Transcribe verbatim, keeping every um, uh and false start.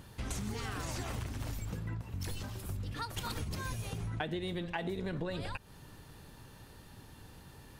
I didn't even I didn't even blink.